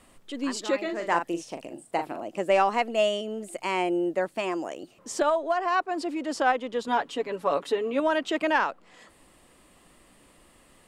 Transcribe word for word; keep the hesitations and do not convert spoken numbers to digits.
Do these I'm chickens? I'm going to adopt these chickens, definitely, because they all have names and they're family. So what happens if you decide you're just not chicken folks and you want to chicken out?